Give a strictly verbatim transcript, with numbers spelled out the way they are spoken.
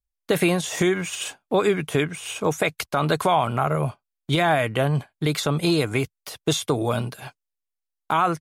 Det finns hus och uthus och fäktande kvarnar och gärden liksom evigt bestående. Allt